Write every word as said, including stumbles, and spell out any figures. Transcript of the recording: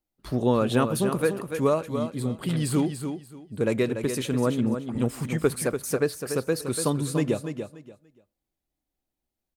Pour, euh, j'ai l'impression qu'en fait, tu vois, ils, ils ont pris l'I S O de la gamme PlayStation un, ils l'ont, ils l'ont foutu parce que ça, ça pèse, ça pèse que cent douze mégas.